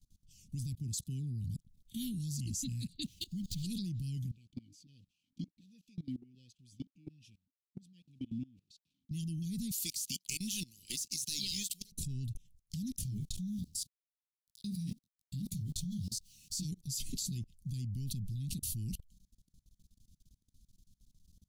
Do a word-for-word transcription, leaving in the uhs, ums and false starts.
was they put a spoiler on it. How Aussie is that? We totally boganed up on the floor. The other thing we realised was the engine was making a bit of noise. Now, the way they fixed the engine noise is they yeah. used what are called anechoic tyres. Okay, anechoic tyres. So, essentially, they built a blanket fort